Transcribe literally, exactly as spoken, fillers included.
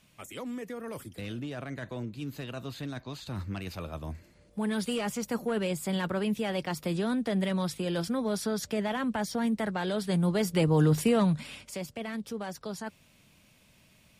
Meteorológica. El día arranca con quince grados en la costa. María Salgado. Buenos días. Este jueves en la provincia de Castellón tendremos cielos nubosos que darán paso a intervalos de nubes de evolución. Se esperan chubascos a